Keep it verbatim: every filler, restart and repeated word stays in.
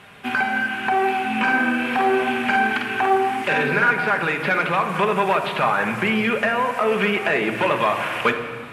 It is now exactly ten o'clock, Bulova watch time. B U L O V A, Bulova, with...